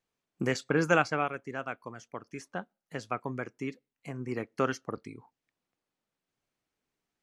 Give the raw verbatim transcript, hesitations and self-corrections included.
Després de la seva retirada com esportista, es va convertir en director esportiu.